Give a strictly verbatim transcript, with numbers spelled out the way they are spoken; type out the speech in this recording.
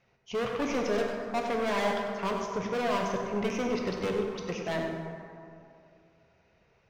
Ливерпулийн зураг Хоффманы аяар цамц түлхүүрийн авсад тэмдэглэлийн дэвтэр дээр бүрдэл байна.